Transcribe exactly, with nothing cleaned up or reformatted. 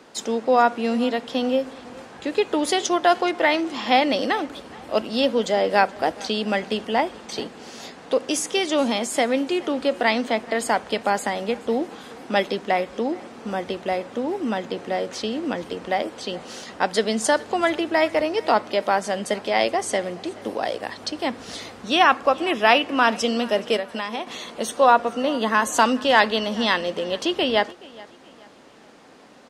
To को आप यूं ही रखेंगे क्योंकि टू से छोटा कोई प्राइम है नहीं ना, और ये हो जाएगा आपका थ्री मल्टीप्लाई थ्री। तो इसके जो है सेवेंटी टू के प्राइम फैक्टर्स आपके पास आएंगे to multiply two multiply two multiply three multiply three. अब जब इन सब को मल्टीप्लाई करेंगे तो आपके पास आंसर क्या आएगा, सेवेंटी टू आएगा। ठीक है, ये आपको अपने राइट मार्जिन में करके रखना है, इसको आप अपने यहाँ सम के आगे नहीं आने देंगे। ठीक है, ये आप